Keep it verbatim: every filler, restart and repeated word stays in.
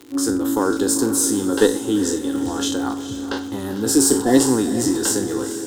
in the far distance seem a bit hazy and washed out, and this is surprisingly easy to simulate.